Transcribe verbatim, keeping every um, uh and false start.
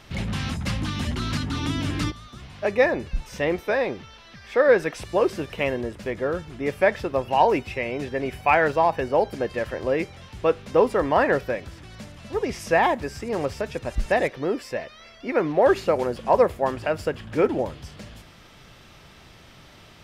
Again, same thing. Sure, his explosive cannon is bigger, the effects of the volley changed, and he fires off his ultimate differently, but those are minor things. Really sad to see him with such a pathetic moveset, even more so when his other forms have such good ones.